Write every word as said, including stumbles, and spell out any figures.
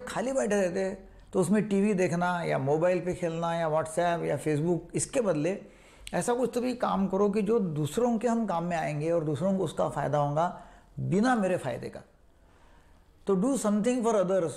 खाली बैठे रहते तो उसमें टीवी देखना या मोबाइल पे खेलना या व्हाट्सएप या फेसबुक, इसके बदले ऐसा कुछ तो भी काम करो कि जो दूसरों के हम काम में आएंगे और दूसरों को उसका फ़ायदा होगा बिना मेरे फ़ायदे का। तो डू समथिंग फॉर अदर्स